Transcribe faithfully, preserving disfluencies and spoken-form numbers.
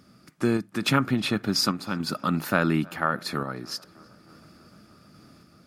The the Championship is sometimes unfairly characterised